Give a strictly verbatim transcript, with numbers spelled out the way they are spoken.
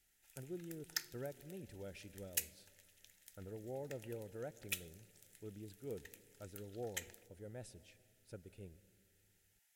And will you direct me to where she dwells? And the reward of your directing me will be as good as the reward of your message, said the king.